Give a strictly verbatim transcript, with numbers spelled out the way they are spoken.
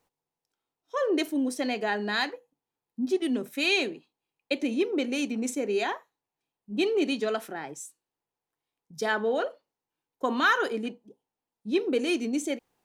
hol ndefu ngu Sénégal naaɓe njiɗi no feewi ete yimɓe leydi Nigeria ginniri jollof rice. Jaabowol ko maaro e liɗɗi yimɓe leydi Nigeria